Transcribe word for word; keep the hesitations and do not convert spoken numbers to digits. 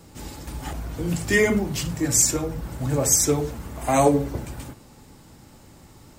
um termo de intenção com relação ao